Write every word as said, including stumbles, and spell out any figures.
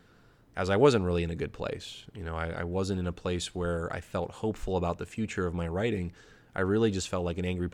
as I wasn't really in a good place. You know, I, I wasn't in a place where I felt hopeful about the future of my writing. I really just felt like an angry